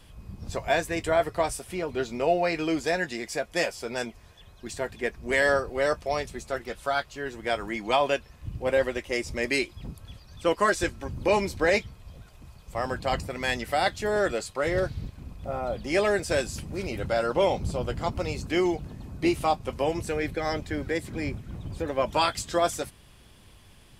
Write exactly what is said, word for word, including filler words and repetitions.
So as they drive across the field, there's no way to lose energy except this. And then we start to get wear, wear points, we start to get fractures, we got to re-weld it, whatever the case may be. So of course, if booms break, farmer talks to the manufacturer, the sprayer uh, dealer, and says, we need a better boom. So the companies do beef up the booms, and we've gone to basically sort of a box truss of